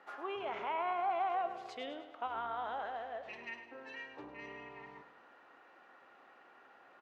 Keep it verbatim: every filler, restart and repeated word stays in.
we have to part.